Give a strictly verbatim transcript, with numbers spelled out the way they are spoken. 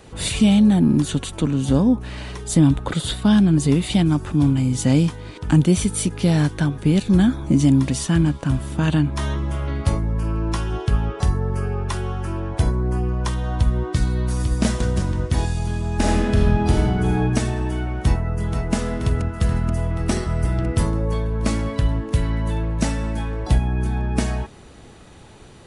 fiainan'izao tontolo izao izay mampikorosofanana izay hoe fianam-ponoana izay. Andesintsika Tamberina izay noresahana tamin'ny farany.